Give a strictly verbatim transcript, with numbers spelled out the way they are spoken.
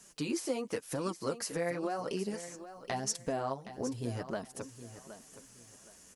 Do you think that Philip looks very well, Edith? Asked Belle when he had left them.